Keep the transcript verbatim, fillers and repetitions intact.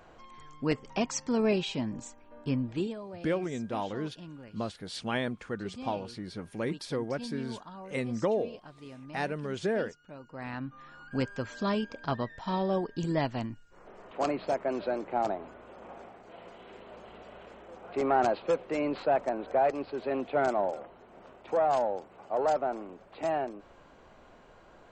With explorations in V O A billion dollars. Musk has slammed Twitter's Today, policies of late, so what's his end goal? Adam Mosseri. Program with the flight of Apollo eleven. twenty seconds and counting. T-minus fifteen seconds. Guidance is internal. twelve, eleven, ten.